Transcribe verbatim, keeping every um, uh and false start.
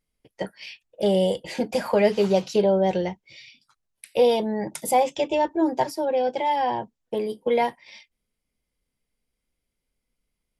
Eh, te juro que ya quiero verla. Em, ¿sabes qué? Te iba a preguntar sobre otra película.